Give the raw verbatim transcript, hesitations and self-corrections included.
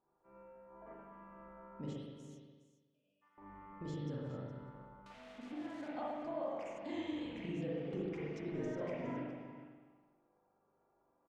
Missions. Missions are fun. Of course. He's addicted to the song.